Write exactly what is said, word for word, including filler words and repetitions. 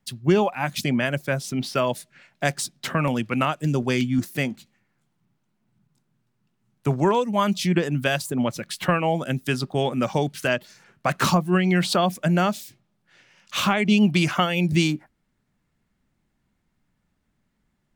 will actually manifest himself externally, but not in the way you think. The world wants you to invest in what's external and physical in the hopes that by covering yourself enough, hiding behind the